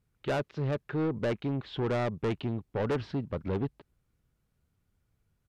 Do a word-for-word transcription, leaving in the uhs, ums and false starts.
کیا ژٕ ہیکِہ کھہ بیکنگ سوڈا بیکنگ پاؤڈر سۭتۍ بدلٲوِتھ؟